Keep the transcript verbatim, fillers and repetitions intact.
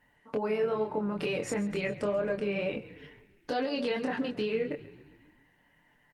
puedo como que sentir todo lo que, todo lo que quieren transmitir